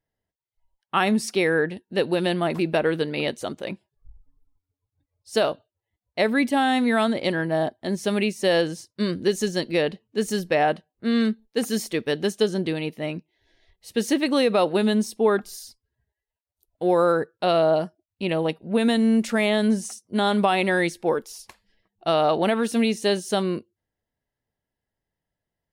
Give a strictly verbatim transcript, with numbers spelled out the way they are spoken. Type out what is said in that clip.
I'm scared that women might be better than me at something. So, every time you're on the internet and somebody says, mm, this isn't good, this is bad, mm, this is stupid, this doesn't do anything, specifically about women's sports, or, uh, you know, like women, trans, non-binary sports, uh, whenever somebody says some